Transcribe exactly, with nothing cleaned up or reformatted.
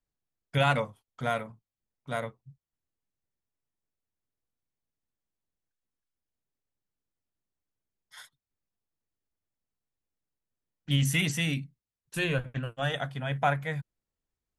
Claro, claro, claro. Y sí, sí, sí, aquí no hay, aquí no hay parques